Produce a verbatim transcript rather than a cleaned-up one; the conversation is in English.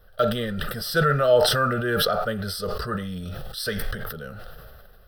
again, considering the alternatives, I think this is a pretty safe pick for them.